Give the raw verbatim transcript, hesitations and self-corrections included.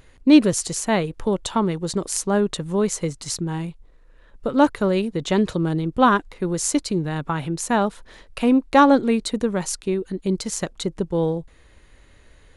Needless to say, poor Tommy was not slow to voice his dismay. But luckily, the gentleman in black, who was sitting there by himself, came gallantly to the rescue and intercepted the ball.